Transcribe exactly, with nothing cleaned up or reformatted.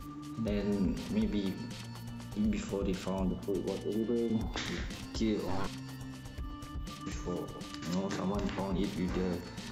Then maybe before they found the food, what they were doing, they kill or before, you know, someone found it with the